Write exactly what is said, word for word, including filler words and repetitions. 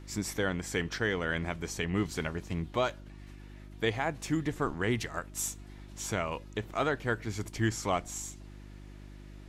since they're in the same trailer and have the same moves and everything, but they had two different rage arts. So if other characters with two slots